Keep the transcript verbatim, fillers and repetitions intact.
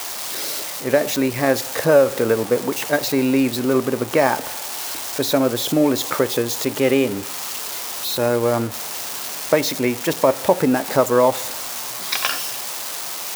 it actually has curved a little bit, which actually leaves a little bit of a gap for some of the smallest critters to get in. So um, basically, just by popping that cover off,